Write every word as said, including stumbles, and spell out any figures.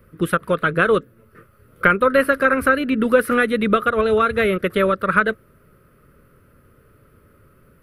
pusat kota Garut. Kantor Desa Karangsari diduga sengaja dibakar oleh warga yang kecewa terhadap